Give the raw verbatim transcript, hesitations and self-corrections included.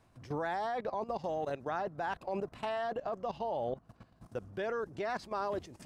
drag on the hull and ride back on the pad of the hull, the better gas mileage and